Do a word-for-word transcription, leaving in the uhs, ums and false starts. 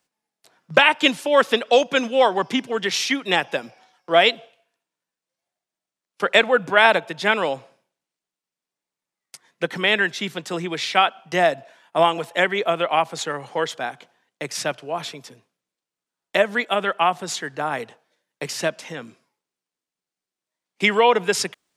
back and forth in open war where people were just shooting at them, right? For Edward Braddock, the general, the commander-in-chief until he was shot dead, along with every other officer on horseback except Washington. Every other officer died except him. He wrote of this